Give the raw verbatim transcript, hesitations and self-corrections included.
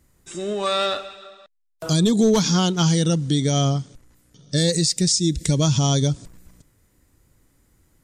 anigu waxaan ahay rabbiga ee iska siib kabahaaga